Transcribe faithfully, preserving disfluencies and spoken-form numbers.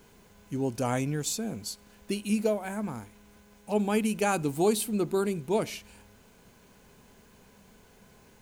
You will die in your sins. The ego am I. Almighty God, the voice from the burning bush.